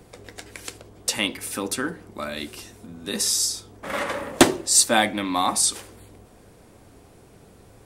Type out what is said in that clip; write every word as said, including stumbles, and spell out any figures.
tank filter like this, sphagnum moss,